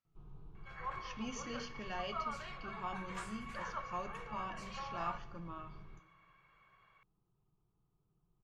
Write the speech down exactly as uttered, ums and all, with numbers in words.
Schließlich geleitet die Harmonie das Brautpaar ins Schlafgemach.